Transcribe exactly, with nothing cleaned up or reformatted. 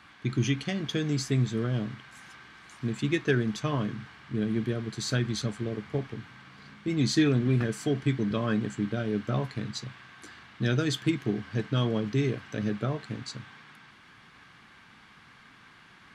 because you can turn these things around. And if you get there in time, you know, you'll be able to save yourself a lot of problem. In New Zealand, we have four people dying every day of bowel cancer. Now, those people had no idea they had bowel cancer.